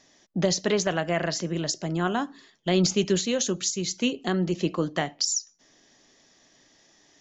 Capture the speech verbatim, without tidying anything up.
Després de la Guerra Civil espanyola, la institució subsistí amb dificultats.